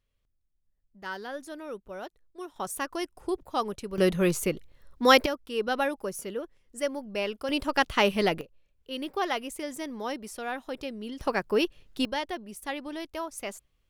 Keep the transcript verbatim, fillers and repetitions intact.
দালালজনৰ ওপৰত মোৰ সঁচাকৈ খুব খং উঠিবলৈ ধৰিছিল। মই তেওঁক কেইবাবাৰো কৈছিলো যে মোক বেলকনী থকা ঠাইহে লাগে। এনেকুৱা লাগিছিল যেন মই বিচৰাৰ সৈতে মিল থকাকৈ কিবা এটা বিচাৰিবলৈ তেওঁ চেষ্টা